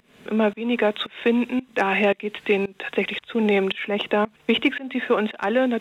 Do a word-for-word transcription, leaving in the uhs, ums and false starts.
immer weniger zu finden. Daher geht es denen tatsächlich zunehmend schlechter. Wichtig sind sie für uns alle.